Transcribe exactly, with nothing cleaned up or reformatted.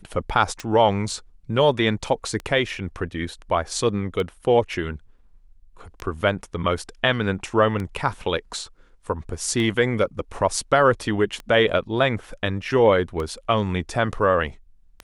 for past wrongs, nor the intoxication produced by sudden good fortune, could prevent the most eminent Roman Catholics from perceiving that the prosperity which they at length enjoyed was only temporary.